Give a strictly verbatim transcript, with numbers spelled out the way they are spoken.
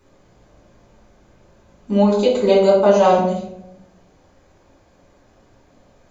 мультик лего пожарный